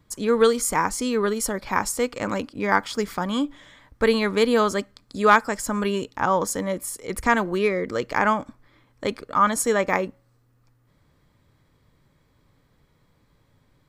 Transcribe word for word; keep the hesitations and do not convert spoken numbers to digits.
you're really sassy, you're really sarcastic, and like you're actually funny, but in your videos like you act like somebody else, and it's it's kind of weird. Like I don't like honestly like I